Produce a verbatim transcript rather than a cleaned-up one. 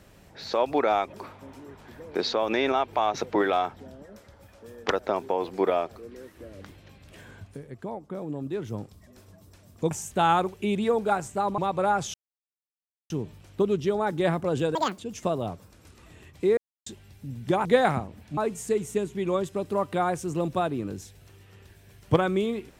Só buraco. O pessoal nem lá passa por lá para tampar os buracos. Qual, qual é o nome dele, João? Conquistaram, iriam gastar um abraço. Todo dia uma guerra pra gente. Deixa eu te falar. Eles, guerra, mais de seiscentos milhões para trocar essas lamparinas. Para mim,